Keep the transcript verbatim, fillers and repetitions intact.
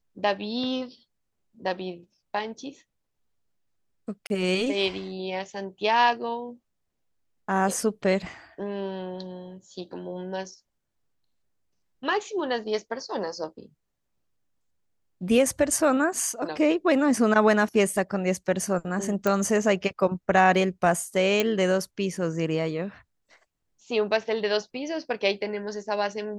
David, David Panchis. Ok. Sería Santiago. Ah, eh, súper. mm, sí, como unas, máximo unas diez personas, Sofi. Diez personas, ok, No. bueno, es una buena fiesta con diez personas, Mm, entonces hay que comprar el pastel de dos pisos, diría yo. Sí, un pastel de dos pisos, porque ahí tenemos esa base en